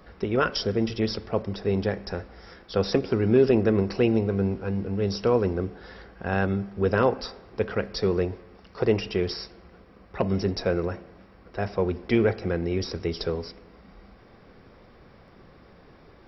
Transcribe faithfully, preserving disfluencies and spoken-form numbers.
that you actually have introduced a problem to the injector. So simply removing them and cleaning them and, and, and reinstalling them um, without the correct tooling could introduce problems internally. Therefore, we do recommend the use of these tools.